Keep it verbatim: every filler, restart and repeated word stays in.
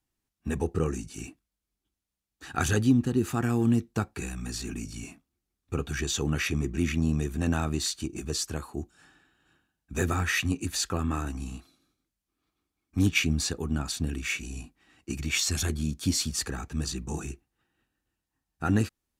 nebo pro lidi. A řadím tedy faraony také mezi lidi, protože jsou našimi bližními v nenávisti i ve strachu, ve vášni i v zklamání. Ničím se od nás neliší, i když se řadí tisíckrát mezi bohy. A nech